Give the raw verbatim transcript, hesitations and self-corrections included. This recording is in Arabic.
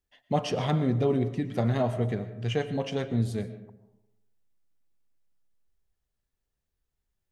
ماتش اهم من الدوري بكتير بتاع نهائي افريقيا ده. انت شايف الماتش ده هيكون ازاي؟